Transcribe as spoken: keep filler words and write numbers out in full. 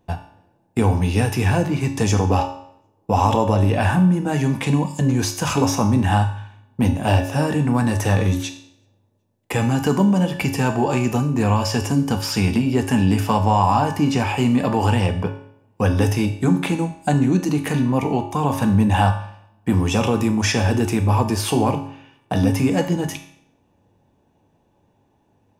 يوميات هذه التجربة، وعرض لي أهم ما يمكن أن يستخلص منها من آثار ونتائج. كما تضمن الكتاب أيضا دراسة تفصيلية لفظاعات جحيم أبو غريب، والتي يمكن أن يدرك المرء طرفا منها بمجرد مشاهدة بعض الصور التي أذنت